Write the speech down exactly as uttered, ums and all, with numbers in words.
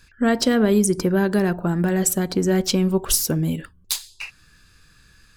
Lwaki abayizi tebaagala kwambala ssaati za kyenvu ku ssomero?